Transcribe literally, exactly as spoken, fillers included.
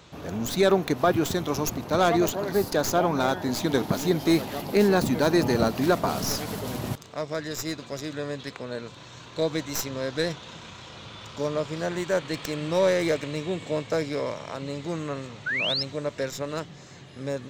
Denunciaron que varios centros hospitalarios rechazaron la atención del paciente en las ciudades del Alto y La Paz. Ha fallecido posiblemente con el COVID diecinueve, con la finalidad de que no haya ningún contagio a, ningún, a ninguna persona. Me,